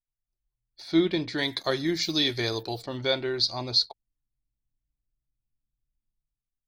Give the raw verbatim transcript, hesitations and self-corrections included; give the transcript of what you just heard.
Food and drink are usually available from vendors on the square.